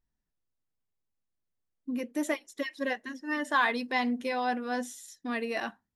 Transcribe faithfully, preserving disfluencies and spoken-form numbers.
कितने सही स्टेप्स रहते हैं उसमें, साड़ी पहन के और बस मर गया।